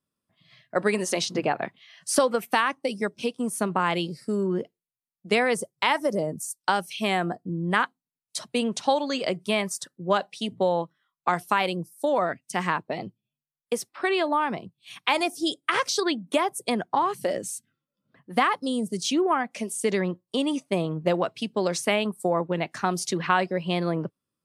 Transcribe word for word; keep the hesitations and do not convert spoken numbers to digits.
or bringing this nation together. So the fact that you're picking somebody who there is evidence of him not t- being totally against what people are fighting for to happen is pretty alarming. And if he actually gets in office, that means that you aren't considering anything that what people are saying for when it comes to how you're handling the